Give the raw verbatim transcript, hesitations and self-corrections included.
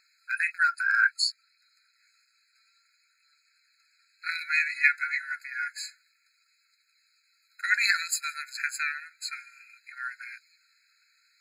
Any prep to X. Oh, maybe, yeah, maybe prep the X. Rudy also doesn't have tits on him, so give her that.